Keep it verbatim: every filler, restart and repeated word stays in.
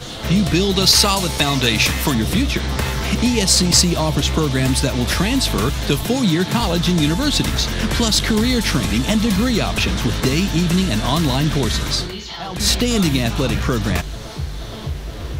You build a solid foundation for your future. E S C C offers programs that will transfer to four-year college and universities, plus career training and degree options with day, evening, and online courses. Outstanding athletic program.